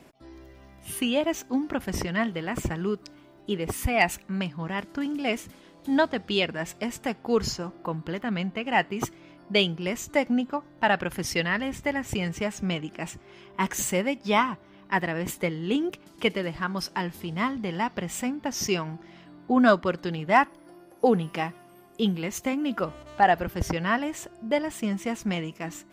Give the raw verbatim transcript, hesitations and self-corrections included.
Si eres un profesional de la salud y deseas mejorar tu inglés, no te pierdas este curso completamente gratis de inglés técnico para profesionales de las ciencias médicas. Accede ya a través del link que te dejamos al final de la presentación. Una oportunidad única. Inglés técnico para profesionales de las ciencias médicas.